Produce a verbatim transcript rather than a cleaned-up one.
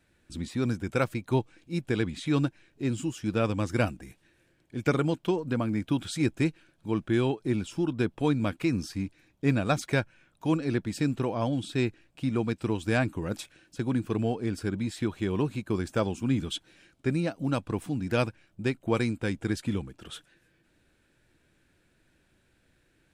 transmisiones de tráfico y televisión en su ciudad más grande. El terremoto de magnitud siete golpeó el sur de Point Mackenzie, en Alaska, con el epicentro a once kilómetros de Anchorage, según informó el Servicio Geológico de Estados Unidos. Tenía una profundidad de cuarenta y tres kilómetros.